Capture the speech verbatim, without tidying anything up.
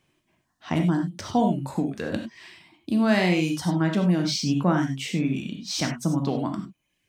还蛮痛苦的，因为从来就没有习惯去想这么多嘛。